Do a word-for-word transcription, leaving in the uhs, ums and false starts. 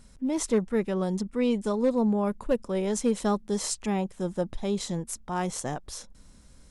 Mister Briggerland breathed a little more quickly as he felt the strength of the patient's biceps.